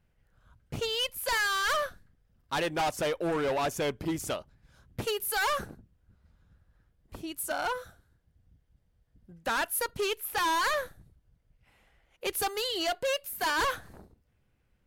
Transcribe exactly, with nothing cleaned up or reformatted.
Pizza! I did not say Oreo, I said pizza. Pizza? Pizza? That's a pizza! It's a me, a pizza!